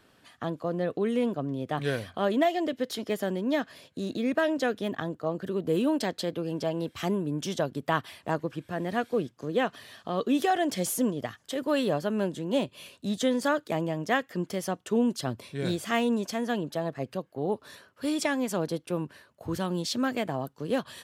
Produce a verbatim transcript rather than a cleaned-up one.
안건을 올린 겁니다. 네. 어, 이낙연 대표 측에서는요, 이 일방적인 안건 그리고 내용 자체도 굉장히 반민주적이다라고 비판을 하고 있고요. 어, 의결은 됐습니다. 최고위 여섯 명 중에 이준석, 양양자, 금태섭, 조응천 예. 이 사 인이 찬성 입장을 밝혔고 회의장에서 어제 좀 고성이 심하게 나왔고요.